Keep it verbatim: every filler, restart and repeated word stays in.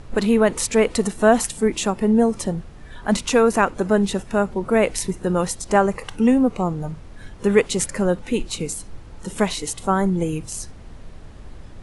but he went straight to the first fruit shop in Milton, and chose out the bunch of purple grapes with the most delicate bloom upon them, the richest coloured peaches, the freshest vine leaves.